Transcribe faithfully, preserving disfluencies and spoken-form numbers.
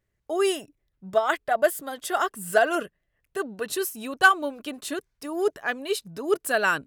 اُوے! باتھ tubs منٛز چھ اکھ زلُر تہٕ بہٕ چھس یوٗتاہ ممکن چھ تیوٗت امہ نش دوٗر ژلان۔